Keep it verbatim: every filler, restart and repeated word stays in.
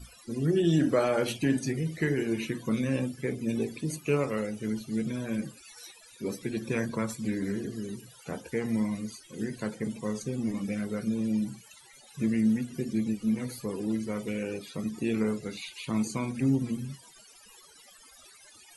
Oui, bah, je te dirais que je connais très bien les pisteurs. Euh, Je me souvenais lorsque j'étais en classe de quatrième, euh, oui, quatrième, troisième, dans les années deux mille huit et deux mille neuf, où ils avaient chanté leur chanson Doom.